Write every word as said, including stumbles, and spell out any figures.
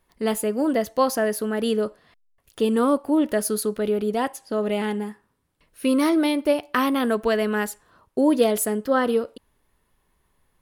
la segunda esposa de su marido, que no oculta su superioridad sobre Ana. Finalmente, Ana no puede más, huye al santuario